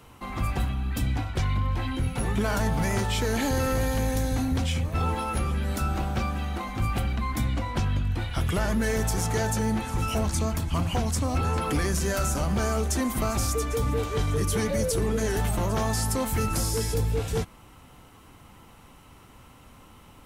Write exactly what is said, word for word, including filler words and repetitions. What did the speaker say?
Light may change. Our climate is getting hotter and hotter. Glaciers are melting fast. It will be too late for us to fix.